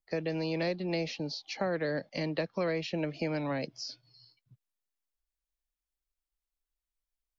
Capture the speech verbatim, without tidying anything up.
in the United Nations Charter and Declaration of Human Rights.